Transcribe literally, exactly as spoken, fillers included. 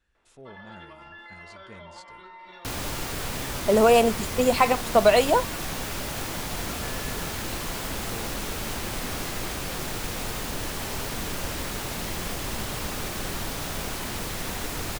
for marrying as against it. اللي هو يعني تشتهي حاجة مش طبيعية.